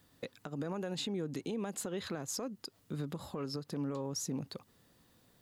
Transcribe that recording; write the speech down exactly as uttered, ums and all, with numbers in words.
הרבה מאוד אנשים יודעים מה צריך לעשות, ובכל זאת הם לא עושים אותו.